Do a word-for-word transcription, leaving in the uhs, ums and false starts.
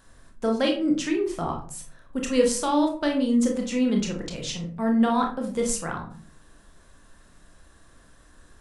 The latent dream thoughts, which we have solved by means of the dream interpretation, are not of this realm.